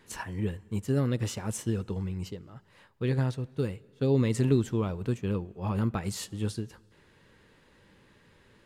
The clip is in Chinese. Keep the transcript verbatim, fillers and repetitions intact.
残忍，你知道那个瑕疵有多明显吗？我就跟他说对，所以我每次录出来我都觉得我好像白痴，就是